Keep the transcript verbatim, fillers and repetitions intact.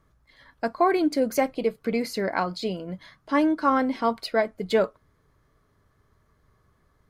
According to executive producer Al Jean, Pinecon helped write the joke.